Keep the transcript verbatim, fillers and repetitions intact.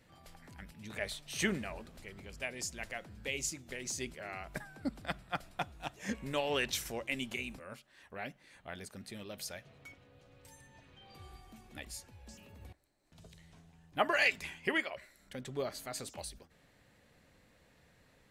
And you guys should know, okay, because that is like a basic, basic uh, knowledge for any gamer, right? All right, let's continue left side. Nice. Number eight. Here we go. Trying to move as fast as possible.